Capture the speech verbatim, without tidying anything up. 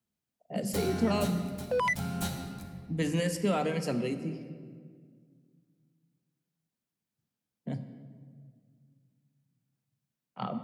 ऐसे ही थोड़ा बिजनेस के बारे में चल रही थी। आप